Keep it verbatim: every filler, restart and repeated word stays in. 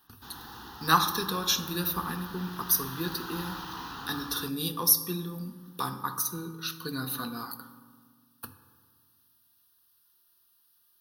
Nach der deutschen Wiedervereinigung absolvierte er eine Trainee-Ausbildung beim Axel Springer Verlag.